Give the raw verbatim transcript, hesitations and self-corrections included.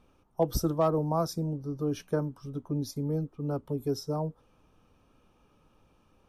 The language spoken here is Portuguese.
observar o máximo de dois campos de conhecimento na aplicação